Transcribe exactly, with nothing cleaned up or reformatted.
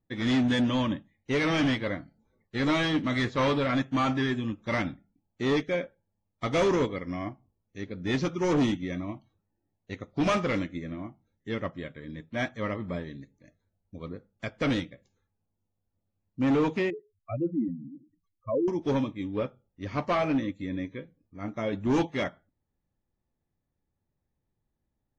ගෙනින් දෙන්න ඕනේ. ඒක තමයි මේ කරන්නේ. ඒක තමයි මගේ සහෝදර අනිත් මාධ්‍යවේදීනුත් කරන්නේ. ඒක අගෞරව කරනවා. ඒක දේශද්‍රෝහී කියනවා. ඒක කුමන්ත්‍රණ කියනවා. ඒවට අපි යට වෙන්නෙත් නැහැ. ඒවට අපි බය වෙන්නෙත් නැහැ. මොකද ඇත්ත මේකයි. මේ ලෝකේ අද තියෙන්නේ කවුරු කොහොම කිව්වත් යහපාලනය කියන එක ලංකාවේ ජෝක් එකක්.